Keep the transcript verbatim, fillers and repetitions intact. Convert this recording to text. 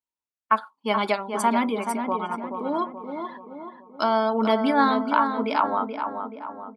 yang ngajak aku ke sana direksi keuangan aku tuh uh, udah bilang ke aku di awal di awal di awal